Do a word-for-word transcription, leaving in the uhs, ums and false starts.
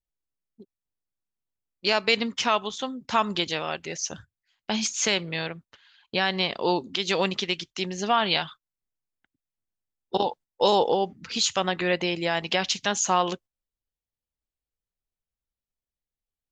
Ya benim kabusum tam gece vardiyası. Ben hiç sevmiyorum. Yani o gece on ikide gittiğimiz var ya, o o o hiç bana göre değil yani. Gerçekten sağlık.